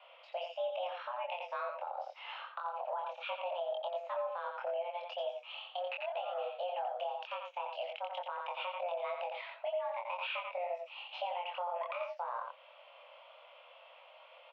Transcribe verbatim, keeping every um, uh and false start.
We see the horrid examples of what is happening in some of our communities, including, you know, the attacks that you've talked about that happen in London. We know that that happens here at home as well.